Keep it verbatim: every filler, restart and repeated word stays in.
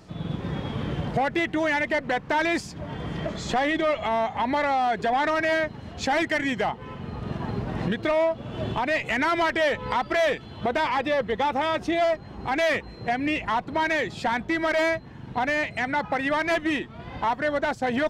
बयालीस यानी कि बैतालीस शहीदों अमर जवानों ने शहीद कर दीधा मित्रों अने एना माटे आपणे बधा आजे भेगा थया छीए अने एमनी आत्मा ने शांति मळे अने एमना परिवार ने भी आपणे बधा सहयोग